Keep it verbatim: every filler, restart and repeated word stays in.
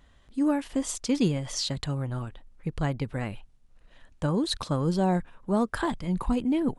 "You are fastidious, Chateau Renaud," replied Debray. "Those clothes are well cut and quite new.